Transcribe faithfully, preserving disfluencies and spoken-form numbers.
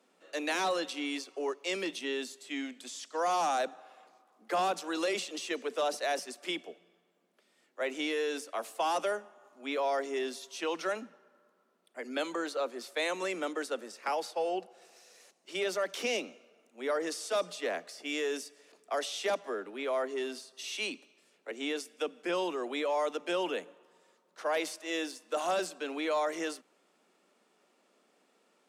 analogies or images to describe God's relationship with us as his people, right? He is our Father. We are his children, right? Members of his family, members of his household. He is our king. We are his subjects. He is our shepherd. We are his sheep, right? He is the builder. We are the building. Christ is the husband. We are his